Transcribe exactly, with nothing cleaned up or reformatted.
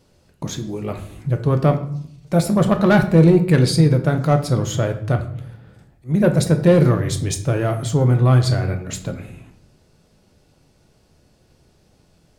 sivuilla. Ja tuota, tästä voisi vaikka lähteä liikkeelle siitä tämän katselussa, että mitä tästä terrorismista ja Suomen lainsäädännöstä